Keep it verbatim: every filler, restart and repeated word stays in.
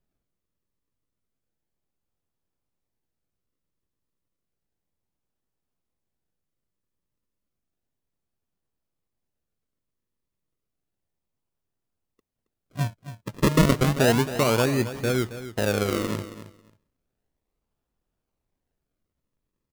انت لسه قريب شايف